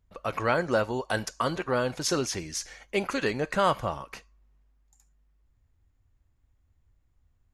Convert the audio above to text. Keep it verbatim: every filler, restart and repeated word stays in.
a ground level and underground facilities, including a car park.